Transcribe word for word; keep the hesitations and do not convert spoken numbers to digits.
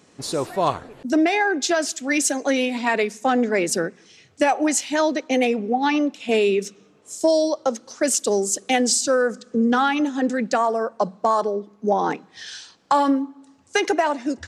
so far. The mayor just recently had a fundraiser that was held in a wine cave full of crystals and served nine hundred dollars a bottle wine. Um, think about who